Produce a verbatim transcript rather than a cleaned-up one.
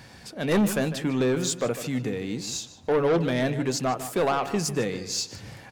an infant who lives but a few days, or an old man who does not fill out his days.